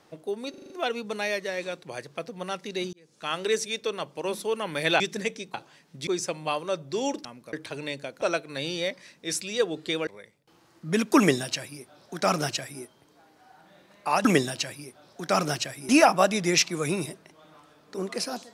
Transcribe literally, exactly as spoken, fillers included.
उनको उम्मीदवार भी बनाया जाएगा। तो भाजपा तो बनाती रही है, कांग्रेस की तो ना पुरुष हो ना महिला जीतने की कोई संभावना दूर, काम कर ठगने का अलग नहीं है, इसलिए वो केवल रहे। बिल्कुल मिलना चाहिए, उतारना चाहिए, आज मिलना चाहिए, उतारना चाहिए। ये आबादी देश की वही है, तो उनके साथ